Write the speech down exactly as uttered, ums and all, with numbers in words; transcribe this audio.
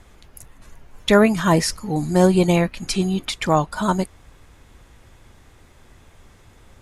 During high school, Millionaire continued to draw comic